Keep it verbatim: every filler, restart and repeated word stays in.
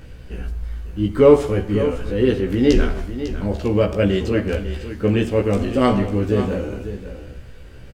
ils coffrent et puis euh, ça y est, c'est fini là. On retrouve après les trucs, euh, comme les trois quarts du temps, du côté de...